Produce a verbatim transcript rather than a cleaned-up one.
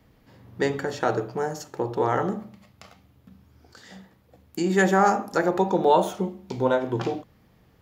bem encaixada com essa proto-arma. E já já, daqui a pouco eu mostro o boneco do Hulk.